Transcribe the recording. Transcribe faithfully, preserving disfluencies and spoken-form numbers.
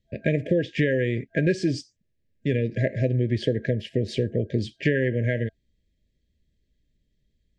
And of course, Jerry, and this is, you know, how, how the movie sort of comes full circle, because Jerry, when having